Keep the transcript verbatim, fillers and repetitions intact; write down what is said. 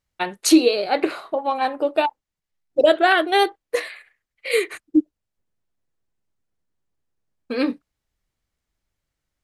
Cie, aduh, omonganku Kak, berat banget. Mm.